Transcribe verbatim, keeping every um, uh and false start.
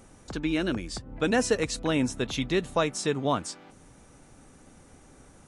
to be enemies. Vanessa explains that she did fight Sid once,